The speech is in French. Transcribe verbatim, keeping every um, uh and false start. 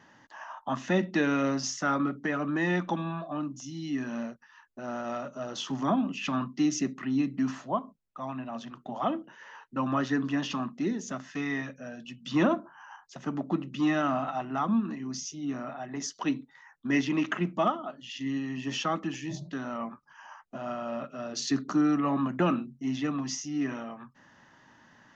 En fait, euh, ça me permet, comme on dit euh, euh, euh, souvent, chanter, c'est prier deux fois quand on est dans une chorale. Donc moi, j'aime bien chanter, ça fait euh, du bien, ça fait beaucoup de bien à l'âme et aussi euh, à l'esprit. Mais je n'écris pas, je, je chante juste euh, euh, euh, ce que l'on me donne. Et j'aime aussi... euh,